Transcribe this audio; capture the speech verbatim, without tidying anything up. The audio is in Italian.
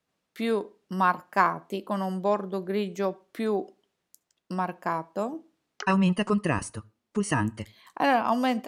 più marcati, con un bordo grigio più marcato. Aumenta contrasto, pulsante. Allora aumenta,